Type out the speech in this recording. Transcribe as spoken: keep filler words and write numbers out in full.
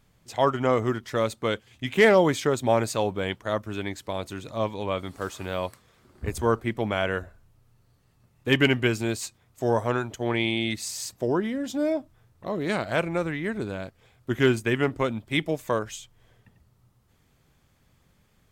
It's hard to know who to trust, but you can't always trust Monticello Bank, proud presenting sponsors of eleven Personnel. It's where people matter. They've been in business for one hundred twenty-four years now. Oh, yeah, add another year to that because they've been putting people first.